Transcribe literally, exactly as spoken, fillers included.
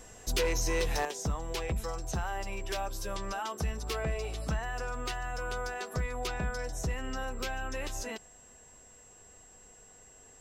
Space, it has some weight, from tiny drops to mountains great. Matter, matter everywhere, it's in the ground, it's in